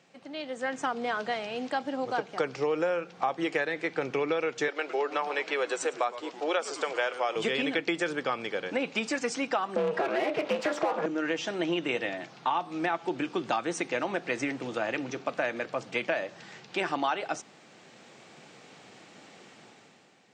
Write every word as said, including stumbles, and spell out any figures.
इतने रिजल्ट सामने आ गए हैं, इनका फिर होगा क्या? कंट्रोलर, आप ये कह रहे हैं कि कंट्रोलर और चेयरमैन बोर्ड ना होने की वजह से बाकी पूरा सिस्टम गैर फाल हो गया, यानी कि टीचर्स भी काम नहीं कर रहे? नहीं, टीचर्स इसलिए काम नहीं कर रहे हैं कि टीचर्स को आप रेम्यूनरेशन नहीं दे रहे हैं। आप, मैं आपको बिल्कुल दावे से कह रहा हूँ, मैं प्रेसिडेंट हूँ, जाहिर है मुझे पता है, मेरे पास डेटा है कि हमारे